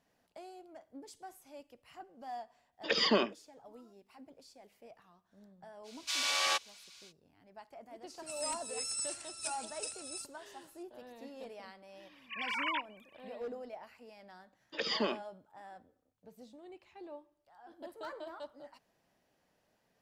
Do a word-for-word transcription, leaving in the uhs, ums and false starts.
ايه مش بس هيك، بحب الاشياء القويه، بحب الاشياء الفاقعه آه وما بحب الاشياء الكلاسيكيه، يعني بعتقد هذا الشيء واضح. فبيتي بيشبه شخصيتي كثير، يعني مجنون بيقولوا لي احيانا آه آه بس جنونك حلو بتمنى.